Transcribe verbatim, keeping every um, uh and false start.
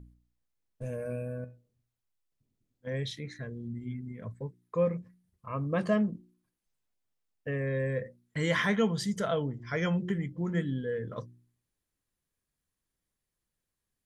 آه ماشي، خليني أفكر. عامة، آه هي حاجة بسيطة قوي، حاجة ممكن يكون ال... ال-